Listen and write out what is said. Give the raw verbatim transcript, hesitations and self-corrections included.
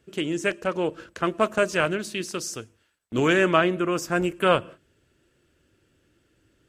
이렇게 인색하고 강팍하지 않을 수 있었어요. 노예의 마인드로 사니까